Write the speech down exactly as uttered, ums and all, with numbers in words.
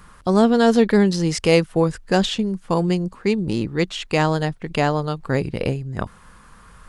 Eleven other Guernseys gave forth gushing, foaming, creamy, rich gallon after gallon of grade A milk.